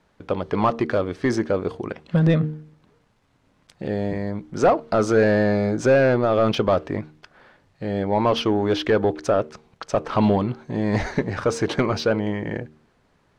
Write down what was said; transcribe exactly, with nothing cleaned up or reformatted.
את המתמטיקה ופיזיקה וכולי. מדהים. זהו, אז זה הרעיון שבאתי. הוא אמר שהוא ישקיע בו קצת, קצת המון, יחסית למה שאני